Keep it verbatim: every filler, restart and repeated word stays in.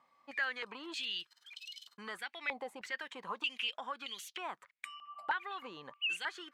viditelně blíží. Nezapomeňte si přetočit hodinky o hodinu zpět. Pavlovín. Zažít